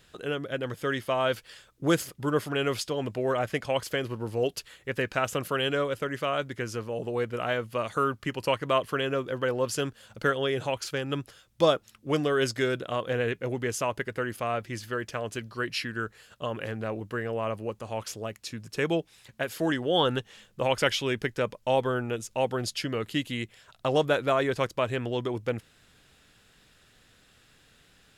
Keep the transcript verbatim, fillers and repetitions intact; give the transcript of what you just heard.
And at number thirty-five, with Bruno Fernando still on the board, I think Hawks fans would revolt if they passed on Fernando at thirty-five because of all the way that I have uh, heard people talk about Fernando. Everybody loves him, apparently, in Hawks fandom. But Windler is good, uh, and it, it would be a solid pick at thirty-five. He's very talented, great shooter, um, and uh, would bring a lot of what the Hawks like to the table. At forty-one, the Hawks actually picked up Auburn's, Auburn's Chuma Okeke. I love that value. I talked about him a little bit with Ben